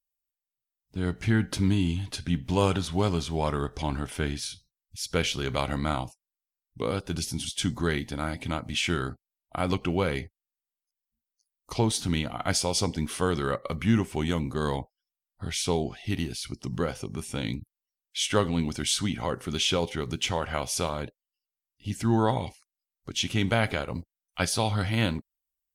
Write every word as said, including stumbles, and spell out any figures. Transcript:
There appeared to me to be blood as well as water upon her face, especially about her mouth, but the distance was too great, and I cannot be sure. I looked away. Close to me I saw something further, a beautiful young girl, her soul hideous with the breath of the thing, struggling with her sweetheart for the shelter of the chart house side. He threw her off, but she came back at him. I saw her hand